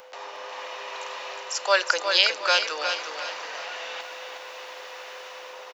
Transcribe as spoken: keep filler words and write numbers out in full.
сколько дней в году